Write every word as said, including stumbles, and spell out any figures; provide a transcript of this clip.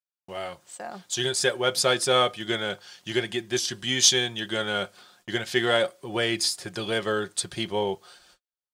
Wow. So. So you're gonna set websites up. You're gonna you're gonna get distribution. You're gonna you're gonna figure out ways to deliver to people